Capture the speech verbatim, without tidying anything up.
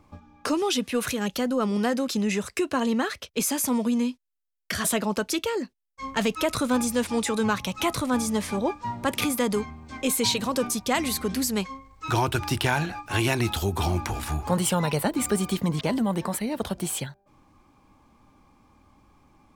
Comment j'ai pu offrir un cadeau à mon ado qui ne jure que par les marques, et ça sans me ruiner? Grâce à Grand Optical. Avec quatre-vingt-dix-neuf montures de marque à quatre-vingt-dix-neuf euros, pas de crise d'ado. Et c'est chez Grand Optical jusqu'au douze mai. Grand Optical, rien n'est trop grand pour vous. Conditions en magasin, dispositif médical, demandez conseil à votre opticien.